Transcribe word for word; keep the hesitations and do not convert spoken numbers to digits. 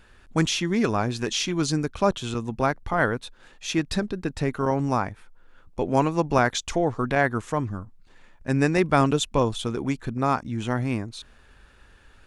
When she realized that she was in the clutches of the black pirates, she attempted to take her own life, but one of the blacks tore her dagger from her, and then they bound us both so that we could not use our hands.